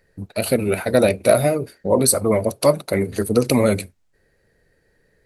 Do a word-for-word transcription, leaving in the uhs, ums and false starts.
آخر حاجة لعبتها خالص قبل ما أبطل كانت فضلت مهاجم.